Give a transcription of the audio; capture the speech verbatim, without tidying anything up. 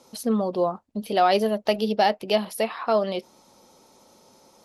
نفس الموضوع. انت لو عايزة تتجهي بقى اتجاه صحة